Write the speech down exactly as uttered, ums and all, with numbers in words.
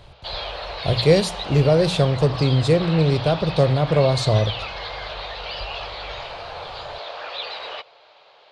Aquest li va deixar un contingent militar per tornar a provar sort.